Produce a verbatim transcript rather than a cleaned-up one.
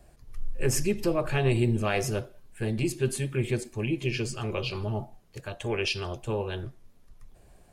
Es gibt aber keine Hinweise für ein diesbezügliches politisches Engagement der katholischen Autorin.